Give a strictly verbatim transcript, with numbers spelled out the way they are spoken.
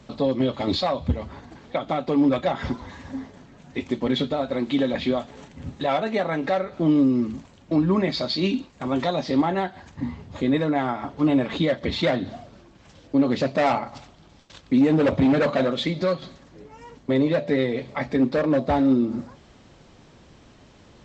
Todos medio cansados, pero claro, estaba todo el mundo acá. Este, por eso estaba tranquila la ciudad. La verdad que arrancar un, un lunes así, arrancar la semana, genera una, una energía especial. Uno que ya está pidiendo los primeros calorcitos, venir a este, a este entorno tan,